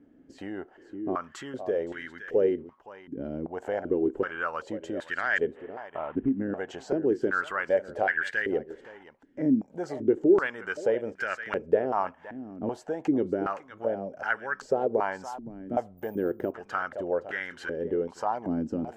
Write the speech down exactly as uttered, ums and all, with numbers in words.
You, on Tuesday, we, we played uh, with Vanderbilt. We played at L S U Tuesday night. And, uh, the Pete Maravich Assembly Center is right next to Tiger Stadium. And this is before any of the Saban stuff went down. I was thinking about when I worked sidelines. I've been there a couple times to work games and doing sidelines on the